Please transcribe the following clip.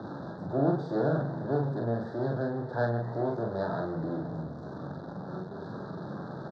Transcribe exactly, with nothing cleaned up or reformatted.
Gotje wird in den Ferien keine Kurse mehr anbieten.